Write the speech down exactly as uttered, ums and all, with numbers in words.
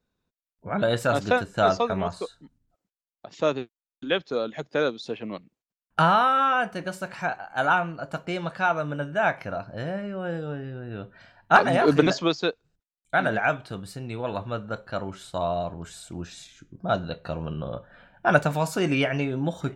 وعلى أي أساس قلت الثالث حماس؟ الثالث لعبته لحقت عليه بالستيشن واحد. آه أنت قصدك ح... الآن تقييمك هذا من الذاكرة. أيوة أيوة أيوة. أنا يا أخي بالنسبة س... أنا لعبته بس إني والله ما أتذكر وش صار وش وش ما أتذكر منه. أنا تفاصيلي يعني مخي